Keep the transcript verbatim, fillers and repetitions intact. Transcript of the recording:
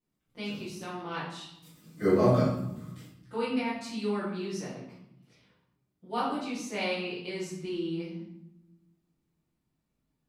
Thank you so much. You're welcome. Going back to your music, what would you say is the